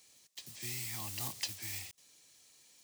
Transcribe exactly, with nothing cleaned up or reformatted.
To be or not to be.